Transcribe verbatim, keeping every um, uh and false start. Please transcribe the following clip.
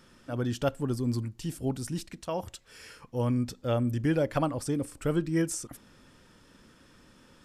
Aber die Stadt wurde so in so ein tiefrotes Licht getaucht. Und ähm, die Bilder kann man auch sehen auf Travel Deals.